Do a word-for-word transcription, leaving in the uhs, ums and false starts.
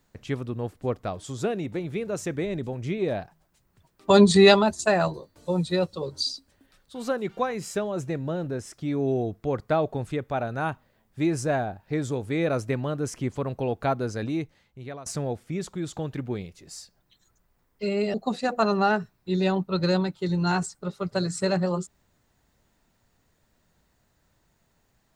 Ativa do novo portal. Suzane, bem-vinda à C B N, bom dia. Bom dia, Marcelo. Bom dia a todos. Suzane, quais são as demandas que o portal Confia Paraná visa resolver, as demandas que foram colocadas ali em relação ao fisco e os contribuintes? É, o Confia Paraná, ele é um programa que ele nasce para fortalecer a relação